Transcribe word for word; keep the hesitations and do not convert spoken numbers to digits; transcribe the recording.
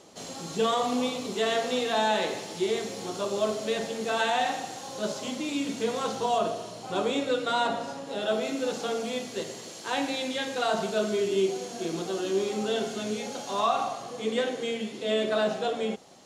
जामनी जैमनी राय, ये मतलब वर्क प्लेस इनका है। The city is famous for Rabindranath Ravindra संगीत एंड इंडियन क्लासिकल म्यूजिक, मतलब रविंद्र संगीत और इंडियन क्लासिकल म्यूजिक।